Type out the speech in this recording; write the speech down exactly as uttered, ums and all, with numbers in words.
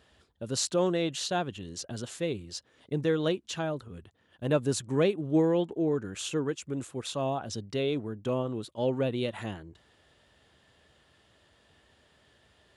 of the Stone Age savages as a phase in their late childhood, and of this great world order Sir Richmond foresaw as a day where dawn was already at hand.